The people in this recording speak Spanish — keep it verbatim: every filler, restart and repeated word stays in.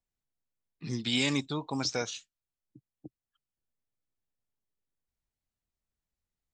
Bien, ¿y tú cómo estás?